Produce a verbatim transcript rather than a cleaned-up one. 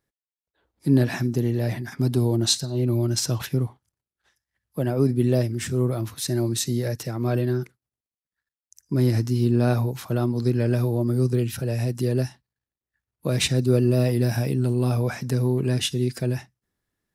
إن الحمد لله نحمده ونستعينه ونستغفره ونعوذ بالله من شرور أنفسنا ومن سيئات أعمالنا من يهده الله فلا مضل له ومن يضلل فلا هادي له وأشهد أن لا إله إلا الله وحده لا شريك له